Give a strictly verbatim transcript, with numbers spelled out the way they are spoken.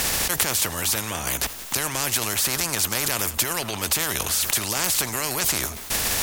their customers in mind. Their modular seating is made out of durable materials to last and grow with you.